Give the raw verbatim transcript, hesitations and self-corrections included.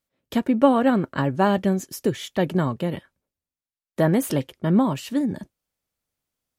Kapibaran är världens största gnagare. Den är släkt med marsvinet.